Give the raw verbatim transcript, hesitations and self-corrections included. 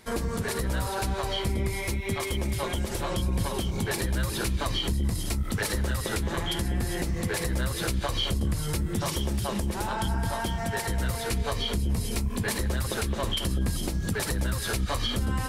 Function.